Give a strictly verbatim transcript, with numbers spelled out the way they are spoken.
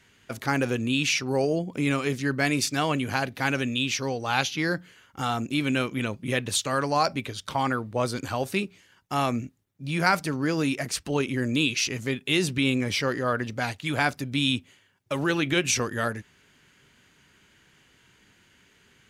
have kind of a niche role. You know, if you're Benny Snell and you had kind of a niche role last year, um, even though, you know, you had to start a lot because Connor wasn't healthy, um, you have to really exploit your niche. If it is being a short yardage back, you have to be a really good short yardage.